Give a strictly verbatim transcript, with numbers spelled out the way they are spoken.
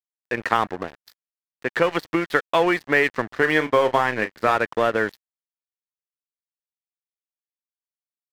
and compliments. Tecovas boots are always made from premium bovine and exotic leathers.